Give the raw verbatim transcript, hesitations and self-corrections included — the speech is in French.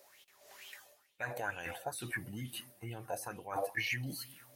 Paccard est face au public, ayant à sa droite Julie.